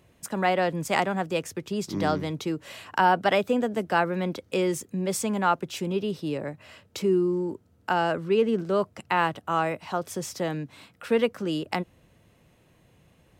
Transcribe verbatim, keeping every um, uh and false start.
come right out and say, I don't have the expertise to delve mm. into. Uh, but I think that the government is missing an opportunity here to uh, really look at our health system critically and